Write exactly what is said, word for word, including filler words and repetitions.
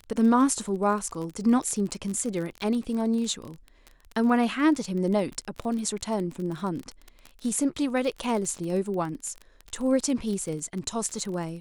but the masterful rascal did not seem to consider it anything unusual, and when I handed him the note upon his return from the hunt, he simply read it carelessly over once, tore it in pieces, and tossed it away.